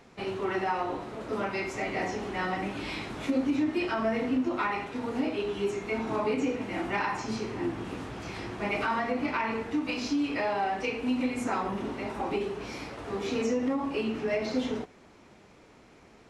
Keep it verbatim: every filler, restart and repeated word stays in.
করে দাও, তোমার ওয়েবসাইট আছে কিনা, মানে সত্যি সত্যি আমাদের কিন্তু আরেকটু বোধহয় এগিয়ে যেতে হবে যেখানে আমরা আছি সেখান থেকে, মানে আমাদেরকে আরেকটু বেশি টেকনিক্যালি সাউন্ড হতে হবে। তো সেই জন্য এই প্রয়াসটা